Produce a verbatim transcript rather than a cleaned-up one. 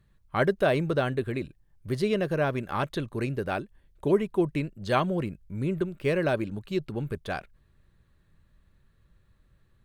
அடுத்த ஐம்பது ஆண்டுகளில் விஜயநகராவின் ஆற்றல் குறைந்ததால் கோழிக்கோட்டின் ஜாமோரின் மீண்டும் கேரளாவில் முக்கியத்துவம் பெற்றார்.